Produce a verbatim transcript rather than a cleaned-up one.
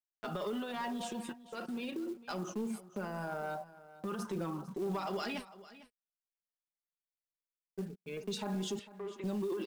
بقول له يعني شوف بلاك ميل او شوف فورست جامب، وب- واي حد، يعني مفيش حد بيشوف فورست جامب ويقول